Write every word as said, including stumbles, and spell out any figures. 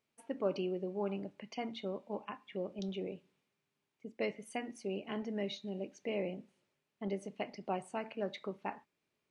the body with a warning of potential or actual injury. It is both a sensory and emotional experience and is affected by psychological factors